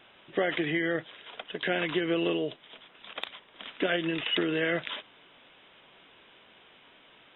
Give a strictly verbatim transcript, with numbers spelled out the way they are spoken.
bracket here to kind of give it a little guidance through there.